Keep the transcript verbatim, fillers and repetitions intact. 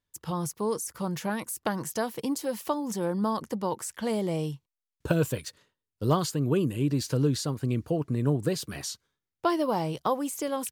passports, contracts, bank stuff into a folder and mark the box clearly. Perfect. The last thing we need is to lose something important in all this mess. By the way, are we still asking